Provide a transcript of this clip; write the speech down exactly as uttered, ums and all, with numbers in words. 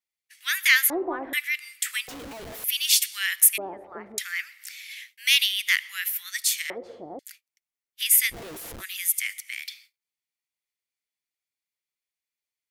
one thousand one hundred twenty finished works in his lifetime, many that were for the church. He said this on his deathbed.